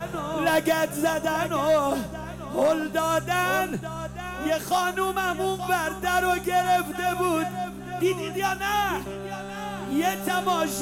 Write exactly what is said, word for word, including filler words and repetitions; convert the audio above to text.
لگد زدن و هل دادن. یه خانومم اون بر در رو گرفته بود، دیدید یا نه؟ یه تماشا